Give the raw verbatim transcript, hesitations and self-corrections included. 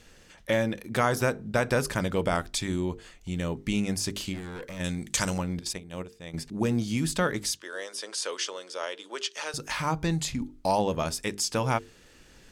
And guys, that, that does kind of go back to, you know, being insecure and kind of wanting to say no to things. When you start experiencing social anxiety, which has happened to all of us, it still happens.